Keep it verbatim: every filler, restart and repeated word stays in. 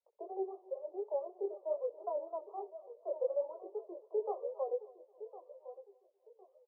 ଯେତେବେଳେ ମୋ ସ୍ନେହ କୌଣସି ବିଷୟ ବୁଝିପାରିନଥାଏ ସେତେବେଳେ ମୁଁ ଟିକେ ଚିନ୍ତିତ ହୋଇପଡ଼େ।